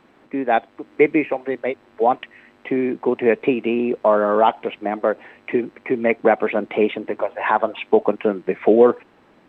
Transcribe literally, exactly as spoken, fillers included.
do that. Maybe somebody might want to go to a T D or a Oireachtas member to, to make representation because they haven't spoken to them before.